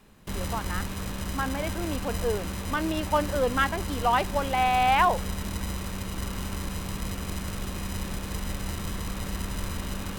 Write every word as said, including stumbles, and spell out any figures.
เดี๋ยวก่อนนะมันไม่ได้เพิ่งมีคนอื่นมันมีคนอื่นมาตั้งกี่ร้อยคนแล้ว